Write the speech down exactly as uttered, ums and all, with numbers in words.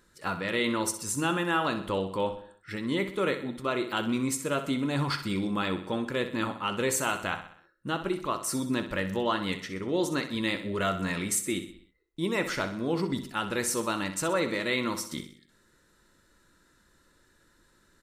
A verejnosť znamená len toľko, že niektoré útvary administratívneho štýlu majú konkrétneho adresáta, napríklad súdne predvolanie či rôzne iné úradné listy. Iné však môžu byť adresované celej verejnosti.